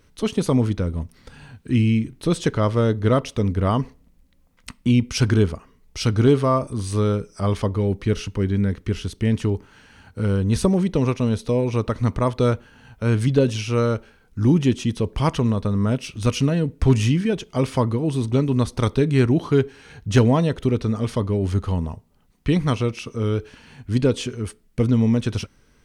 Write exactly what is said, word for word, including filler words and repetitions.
Coś niesamowitego. I co jest ciekawe, gracz ten gra i przegrywa. Przegrywa z AlphaGo pierwszy pojedynek, pierwszy z pięciu. Niesamowitą rzeczą jest to, że tak naprawdę widać, że ludzie ci, co patrzą na ten mecz, zaczynają podziwiać AlphaGo ze względu na strategię, ruchy, działania, które ten AlphaGo wykonał. Piękna rzecz. Widać w pewnym momencie też